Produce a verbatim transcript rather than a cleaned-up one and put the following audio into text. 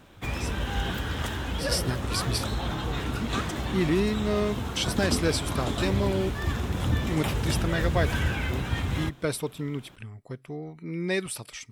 С някакви смисли. Или на шестнайсет леса оставате, ама имате триста мегабайта и петстотин минути, примерно, което не е достатъчно.